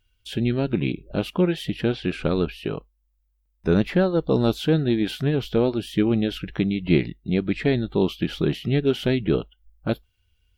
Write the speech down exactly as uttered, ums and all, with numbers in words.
Не могли, а скорость сейчас решала все. До начала полноценной весны оставалось всего несколько недель, необычайно толстый слой снега сойдет,